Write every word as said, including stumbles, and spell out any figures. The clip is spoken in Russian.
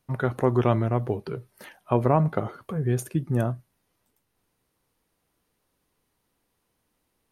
В рамках программы работы, а в рамках повестки дня.